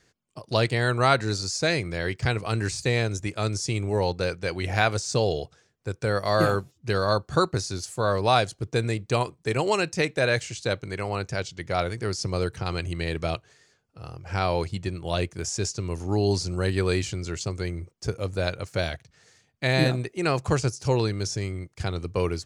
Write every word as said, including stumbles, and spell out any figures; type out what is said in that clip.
like Aaron Rodgers is saying there, he kind of understands the unseen world, that that we have a soul, that there are yeah. there are purposes for our lives, but then they don't they don't want to take that extra step, and they don't want to attach it to God. I think there was some other comment he made about um, how he didn't like the system of rules and regulations or something to, of that effect. And, yeah. you know, of course, that's totally missing kind of the boat as